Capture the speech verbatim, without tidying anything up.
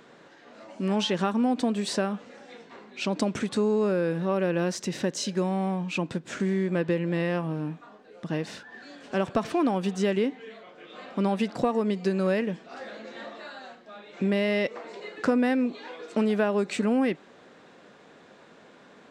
Non, j'ai rarement entendu ça. J'entends plutôt euh, « Oh là là, c'était fatigant, j'en peux plus, ma belle-mère... Euh, ». Bref. Alors parfois, on a envie d'y aller. On a envie de croire au mythe de Noël. Mais quand même, on y va à reculons. Et